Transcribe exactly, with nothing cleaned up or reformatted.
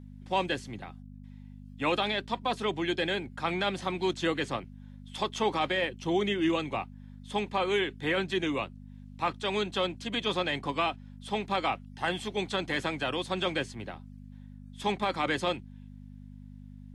포함됐습니다. 여당의 텃밭으로 분류되는 강남 삼 구 지역에선 서초갑의 조은희 의원과 송파을 배현진 의원, 박정훈 전 티비조선 앵커가 송파갑 단수공천 대상자로 선정됐습니다. 송파갑에선